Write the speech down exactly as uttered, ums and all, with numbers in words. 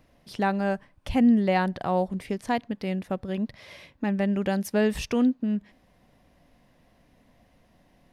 lange kennenlernt auch und viel Zeit mit denen verbringt. Ich meine, wenn du dann zwölf Stunden